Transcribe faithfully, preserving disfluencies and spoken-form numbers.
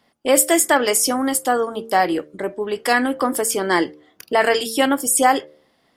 Esta estableció un estado unitario, republicano y confesional, la religión oficial.